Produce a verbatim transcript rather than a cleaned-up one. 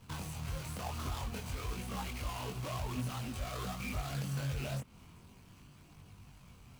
So clown the tunes like old bones under a merciless